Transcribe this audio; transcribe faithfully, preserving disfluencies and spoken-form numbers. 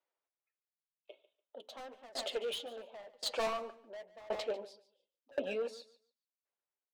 The town has traditionally had strong netball teams, the Utes,